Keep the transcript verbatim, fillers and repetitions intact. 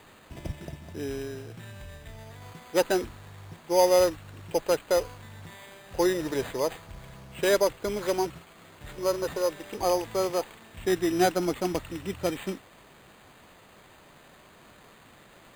Ee, zaten doğaların toprakta koyun gübresi var. Şeye baktığımız zaman bunlar mesela bütün aralıkları da şey değil, nereden baksan bakın bir karışım